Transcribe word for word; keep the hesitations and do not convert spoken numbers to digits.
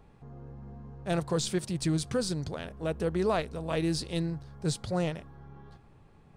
And of course, fifty-two is Prison Planet. Let there be light. The light is in this planet.